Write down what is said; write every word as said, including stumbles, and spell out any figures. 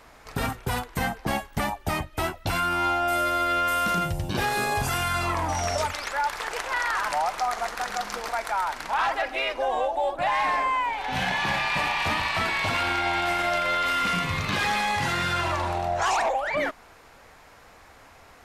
มาจากที่กูหูกูเพลง